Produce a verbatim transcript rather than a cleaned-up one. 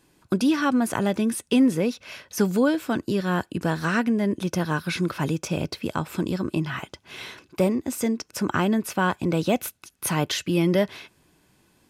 Und die haben es allerdings in sich, sowohl von ihrer überragenden literarischen Qualität wie auch von ihrem Inhalt. Denn es sind zum einen zwar in der Jetztzeit spielende,